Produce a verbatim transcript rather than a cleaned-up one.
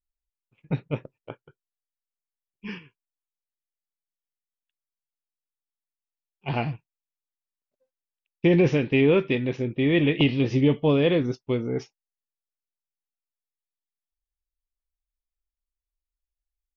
Ajá. Tiene sentido, tiene sentido. Y, le- y recibió poderes después de eso.